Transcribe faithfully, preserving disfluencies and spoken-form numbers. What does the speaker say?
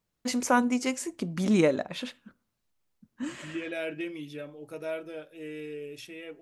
Şimdi sen diyeceksin ki bilyeler. Bilyeler demeyeceğim. O kadar da e, şeye